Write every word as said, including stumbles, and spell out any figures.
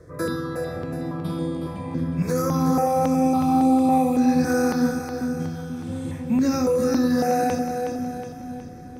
No love, no love.